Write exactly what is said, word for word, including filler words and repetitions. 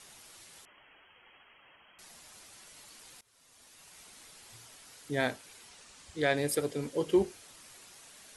يعني يعني هي صيغة الم- أوتو